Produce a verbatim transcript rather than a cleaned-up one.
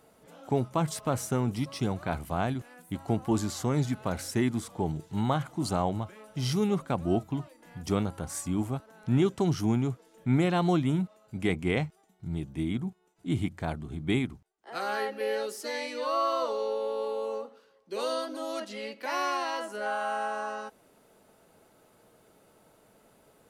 com participação de Tião Carvalho e composições de parceiros como Marcos Alma, Júnior Caboclo, Jonathan Silva, Newton Júnior, Meramolim, Guegué, Medeiro e Ricardo Ribeiro. Ai, meu Senhor, dono de casa.